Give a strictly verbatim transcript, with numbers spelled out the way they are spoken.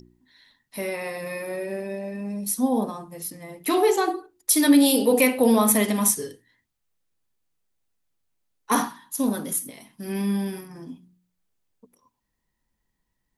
へえ、そうなんですね。京平さん、ちなみにご結婚はされてます？あ、そうなんですね。うーん。